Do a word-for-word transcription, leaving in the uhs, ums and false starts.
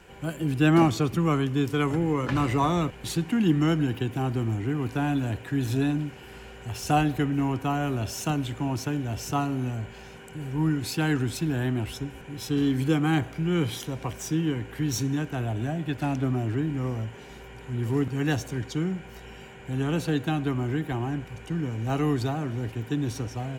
Bien, évidemment, on se retrouve avec des travaux euh, majeurs. C'est tout l'immeuble qui a été endommagé, autant la cuisine, la salle communautaire, la salle du conseil, la salle euh, où siège aussi la M R C. C'est évidemment plus la partie euh, cuisinette à l'arrière qui est endommagée là, euh, au niveau de la structure. Mais le reste a été endommagé quand même pour tout le, l'arrosage là, qui était nécessaire.